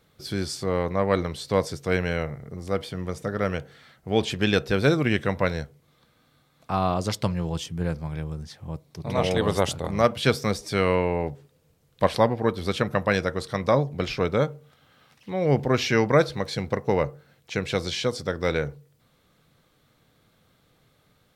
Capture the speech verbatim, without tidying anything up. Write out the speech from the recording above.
В связи с Навальным, ситуацией с твоими записями в Инстаграме, волчий билет тебя взяли другие компании? А за что мне волчий билет могли выдать? Вот тут ну, нашли бы за что. На общественность пошла бы против. Зачем компании такой скандал большой, да? Ну, проще убрать Максима Паркова, чем сейчас защищаться и так далее.